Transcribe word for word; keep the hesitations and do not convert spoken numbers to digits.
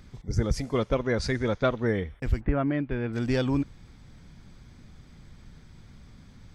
Desde las cinco de la tarde a seis de la tarde. Efectivamente, desde el día lunes.